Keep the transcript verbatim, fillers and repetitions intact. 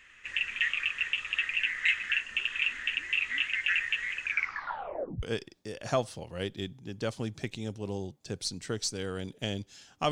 It, it, helpful, right? It, it definitely picking up little tips and tricks there, and and